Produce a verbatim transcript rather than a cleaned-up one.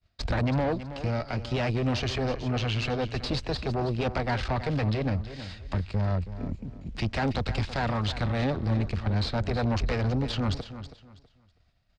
Estranya molt que aquí hi hagi una associació, una associació de taxistes que vulgui apagar el foc amb benzina, perquè ficant tot aquest ferro al carrer l'únic que farà serà tirar-nos pedres damunt les nostres.